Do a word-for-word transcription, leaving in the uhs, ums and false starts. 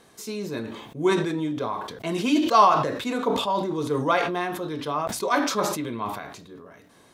season with the new doctor. And he thought that Peter Capaldi was the right man for the job, so I trust Steven Moffat to do the right